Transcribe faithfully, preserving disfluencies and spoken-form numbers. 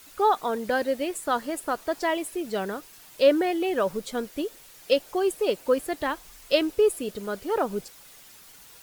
ଙ୍କ ଅଣ୍ଡରରେ ଶହେ ସତଚାଳିଶି ଜଣ ଏମ୍ଏଲ୍ଏ ରହୁଛନ୍ତି, ଏକୋଇଶ ଏକୋଇଶଟା ଏମ୍ପି ସିଟ୍ ମଧ୍ୟ ରହୁଛି।